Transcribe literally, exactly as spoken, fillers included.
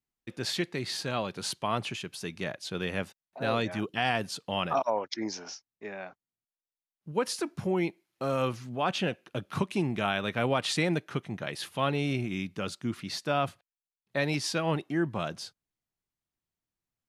like the shit they sell, like the sponsorships they get. So they have now oh, yeah. they do ads on it. Oh Jesus, yeah. What's the point of watching a, a cooking guy? Like I watch Sam the Cooking Guy. He's funny. He does goofy stuff, and he's selling earbuds.